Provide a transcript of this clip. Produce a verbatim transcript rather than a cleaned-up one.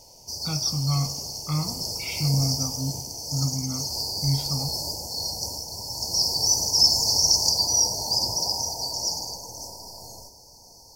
quatre-vingt-un chemin d'Arroux, zéro neuf huit cents.